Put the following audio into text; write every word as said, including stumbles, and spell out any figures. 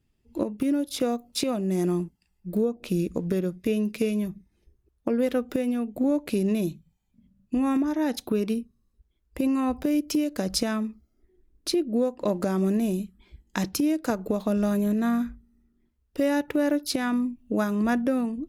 obino cok ci oneno gwoki obedo piny kenyo olwito penyo gwoki ni ngö marac kwedi pi ngö pe itye ka cam ci gwok ogamo ni atye ka gwökö lonyona pe atwërö cam wang madong